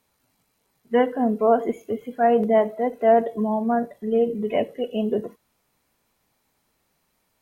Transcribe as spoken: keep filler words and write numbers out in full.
The compass specified that the third movement led directly into the